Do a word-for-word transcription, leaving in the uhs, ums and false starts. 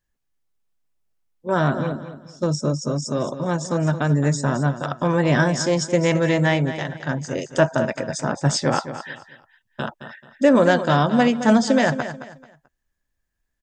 まあ、うん、そうそうそうそう。まあ、そんな感じでさ、なんか、あんまり安心して眠れないみたいな感じだったんだけどさ、私は。あでもなんか、あんまり楽しめなかった。